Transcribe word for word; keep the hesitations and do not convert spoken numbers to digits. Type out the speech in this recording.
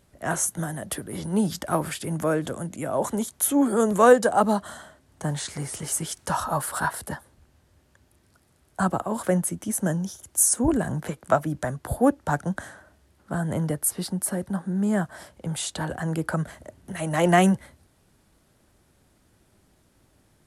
erstmal natürlich nicht aufstehen wollte und ihr auch nicht zuhören wollte, aber dann schließlich sich doch aufraffte. Aber auch wenn sie diesmal nicht so lang weg war wie beim Brotbacken, waren in der Zwischenzeit noch mehr im Stall angekommen. Nein, nein, nein,